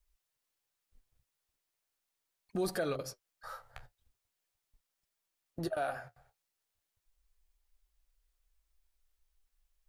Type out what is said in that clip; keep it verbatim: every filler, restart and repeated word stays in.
Búscalos. Ya.